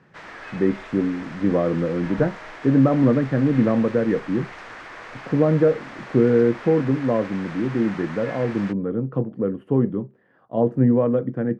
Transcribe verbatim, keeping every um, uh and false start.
beş yıl civarında önceden. Dedim ben bunlardan kendime bir lambader yapayım. Kullanca e, sordum lazım mı diye, değil dediler. Aldım bunların kabuklarını soydum. Altına yuvarlak bir tane